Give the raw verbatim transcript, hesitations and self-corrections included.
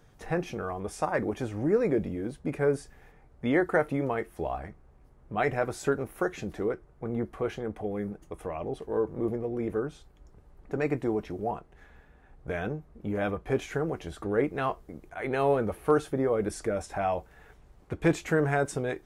tensioner on the side, which is really good to use because the aircraft you might fly might have a certain friction to it when you're pushing and pulling the throttles or moving the levers to make it do what you want. Then you have a pitch trim, which is great. Now, I know in the first video I discussed how the pitch trim had some